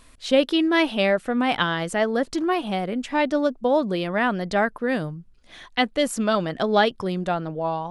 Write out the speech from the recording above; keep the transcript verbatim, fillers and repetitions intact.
Shaking my hair from my eyes, I lifted my head and tried to look boldly around the dark room. At this moment, a light gleamed on the wall.